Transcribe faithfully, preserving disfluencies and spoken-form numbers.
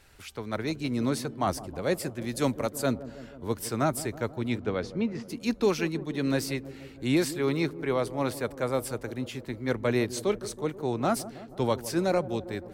что в Норвегии не носят маски. Давайте доведем процент вакцинации, как у них, до восьмидесяти, и тоже не будем носить. И если у них при возможности отказаться от ограничительных мер болеет столько, сколько у нас, то вакцина работает.